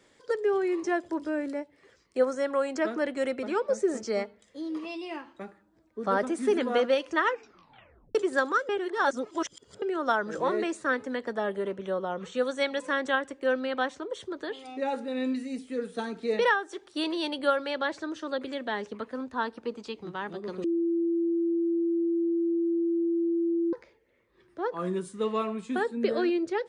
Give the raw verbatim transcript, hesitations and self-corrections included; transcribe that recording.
Bir oyuncak bu böyle. Yavuz Emre oyuncakları bak, görebiliyor bak, mu bak, sizce? İmreniyor. Bak. Fatih Selim bebekler bir zaman böyle az göremiyorlarmış. Evet. on beş santime kadar görebiliyorlarmış. Yavuz Emre sence artık görmeye başlamış mıdır? Evet. Biraz mememizi istiyoruz sanki. Birazcık yeni yeni görmeye başlamış olabilir belki. Bakalım takip edecek mi? Ver bakalım. Bak. Bak. Aynası da varmış üstünde. Bak bir oyuncak.